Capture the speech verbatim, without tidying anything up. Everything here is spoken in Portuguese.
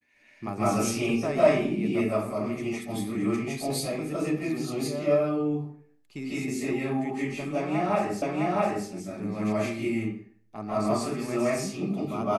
Mas a Mas a ciência ciência está está aí, aí, e da forma que a gente construiu, a gente consegue fazer previsões que é o que que seria o objetivo da minha área, da minha área, assim, sabe? Então eu acho que a a nossa nossa visão visão é é assim, assim conturbada,